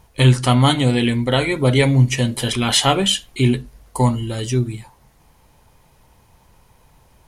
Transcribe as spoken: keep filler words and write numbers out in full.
El tamaño del embrague varía mucho entre las aves y con la lluvia.